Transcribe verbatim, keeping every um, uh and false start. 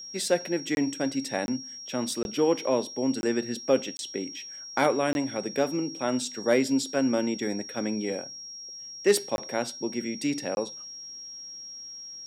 On the twenty-second of June twenty ten, Chancellor George Osborne delivered his budget speech, outlining how the government plans to raise and spend money during the coming year. This podcast will give you details